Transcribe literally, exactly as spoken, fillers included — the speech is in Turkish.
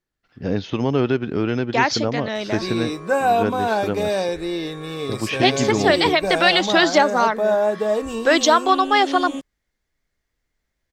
Ya enstrümanı öğre- öğrenebilirsin Gerçekten ama öyle. sesini Si da ma güzelleştiremezsin. ga ri ni Ya bu şey Hem gibi ses sa öyle oldu. si hem de böyle da söz ma yazarlığı. pa da Böyle Can ni. Bonomo'ya falan